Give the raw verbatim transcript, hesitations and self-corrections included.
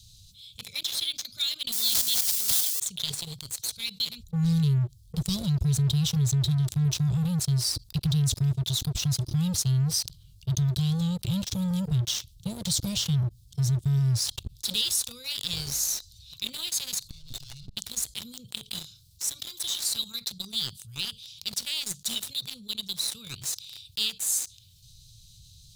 If you're interested in true crime and you like me, I suggest you hit that subscribe button. Warning. The following presentation is intended for mature audiences. It contains graphic descriptions of crime scenes, adult dialogue, and strong language. Viewer discretion is advised. Today's story is... I know I say this all the time, because, I mean, it, uh, sometimes it's just so hard to believe, right? And today is definitely one of those stories. It's